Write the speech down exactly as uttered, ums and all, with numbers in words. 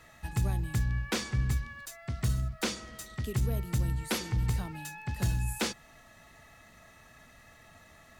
I'm running. Get ready when you see me coming, cause